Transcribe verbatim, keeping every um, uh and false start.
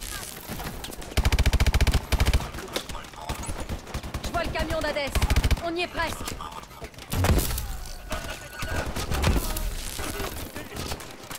Je vois le camion d'Hadès. On y est presque.